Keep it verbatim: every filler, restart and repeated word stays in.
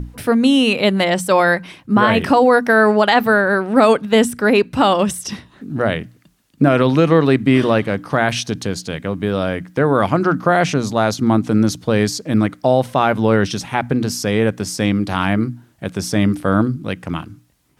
for me in this, or my right. coworker, whatever, wrote this great post. Right. No, it'll literally be like a crash statistic. It'll be like, there were one hundred crashes last month in this place, and like all five lawyers just happened to say it at the same time at the same firm. Like, come on.